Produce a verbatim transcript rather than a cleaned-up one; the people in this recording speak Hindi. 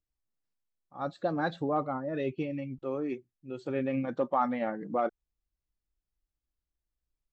आज का मैच हुआ कहाँ यार, एक ही इनिंग तो हुई। दूसरे इनिंग में तो पानी आ गया बारिश।